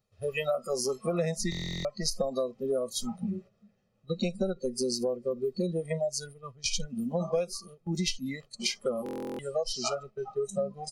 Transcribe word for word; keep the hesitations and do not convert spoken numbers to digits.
հեղինակազրկվել է հենց իր ստանդարտների արդյունքում։ Դուք ինքներդ եք ձեզ վարկաբեկել եւ հիմա ձեր վրա հույս չեմ դնում, բայց ուրիշ երկ չկա։ Եղած ուժերը պետք է օգտագործեն